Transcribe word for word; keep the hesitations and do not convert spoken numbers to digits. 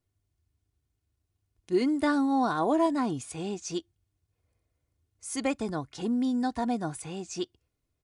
分断を煽らない政治。すべての県民のための政治。